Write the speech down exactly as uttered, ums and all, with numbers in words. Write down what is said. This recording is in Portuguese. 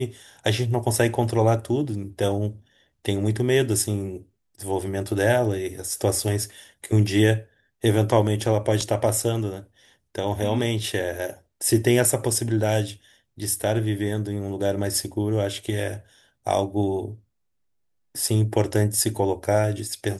a gente não consegue controlar tudo, então tenho muito medo, assim, do desenvolvimento dela e as situações que um dia, eventualmente, ela pode estar passando, né? Então, Sim. realmente, é, se tem essa possibilidade de estar vivendo em um lugar mais seguro, eu acho que é algo, sim, importante de se colocar, de se pensar.